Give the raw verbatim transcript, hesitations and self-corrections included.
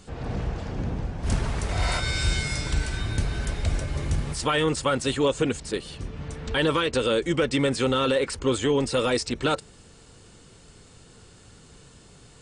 zweiundzwanzig Uhr fünfzig. Eine weitere überdimensionale Explosion zerreißt die Plattform.